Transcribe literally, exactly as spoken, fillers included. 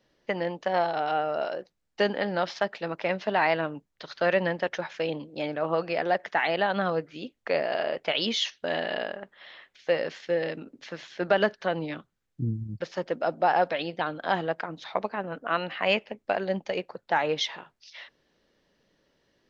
ان انت تنقل نفسك لمكان في العالم، تختار ان انت تروح فين. يعني لو هو جه قالك تعالى انا هوديك آه، تعيش في في في في, في بلد تانية، مم. بس هتبقى بقى بعيد عن اهلك، عن صحابك، عن عن حياتك بقى اللي انت ايه كنت عايشها.